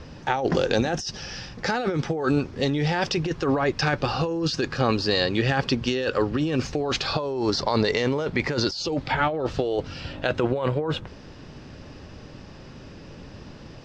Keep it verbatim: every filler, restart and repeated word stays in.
outlet, and that's kind of important. And you have to get the right type of hose that comes in. You have to get a reinforced hose on the inlet because it's so powerful at the one horsepower.